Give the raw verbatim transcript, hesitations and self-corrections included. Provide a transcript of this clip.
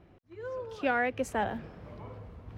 Chiara Casetta.